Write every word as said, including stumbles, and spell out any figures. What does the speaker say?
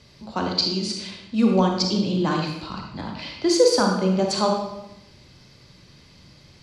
qualities you want in a life partner. This is something that's helped